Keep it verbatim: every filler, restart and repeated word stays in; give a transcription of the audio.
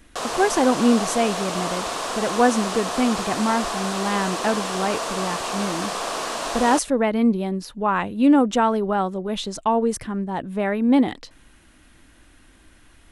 Of course I don't mean to say, he admitted, that it wasn't a good thing to get Martha and the lamb out of the light for the afternoon. But as for Red Indians, why, you know jolly well the wishes always come that very minute.